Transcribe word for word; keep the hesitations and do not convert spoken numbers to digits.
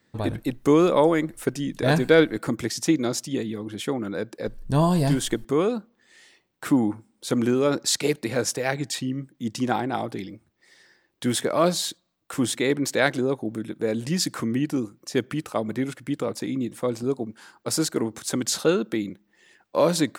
Et, et både og, ikke? Fordi ja. det er der kompleksiteten også stiger i organisationerne, at, at Nå, ja. du skal både kunne som leder skabe det her stærke team i din egen afdeling. Du skal også kunne skabe en stærk ledergruppe, være lige så committed til at bidrage med det, du skal bidrage til ind i et forhold til ledergruppen. Og så skal du som et tredje ben også